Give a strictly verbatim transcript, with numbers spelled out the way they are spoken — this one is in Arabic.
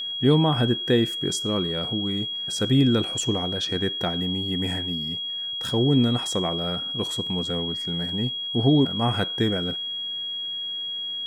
اليوم معهد التايف بأستراليا هو سبيل للحصول على شهادات تعليمية مهنية تخولنا نحصل على رخصة مزاولة المهنة، وهو معهد تابع